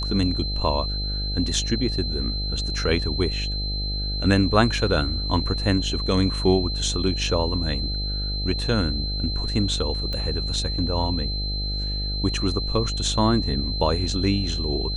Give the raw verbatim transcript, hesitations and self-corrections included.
them in good part, and distributed them as the traitor wished. And then Blanchardin, on pretence of going forward to salute Charlemagne, returned and put himself at the head of the second army, which was the post assigned him by his liege lord